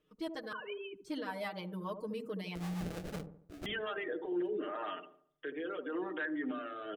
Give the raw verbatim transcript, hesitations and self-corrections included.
ပြဿနာတွေဖြစ်လာရတယ်လို့ဟောကိုမင်းကိုနိုင်ရဒီဟာတွေအကုန်လုံးကတကယ်တော့ကျွန်တော်တို့တိုင်းပြည်မှာ